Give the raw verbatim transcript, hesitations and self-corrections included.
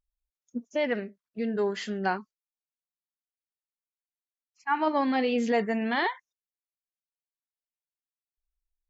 İsterim gün doğuşunda. Sen balonları izledin mi?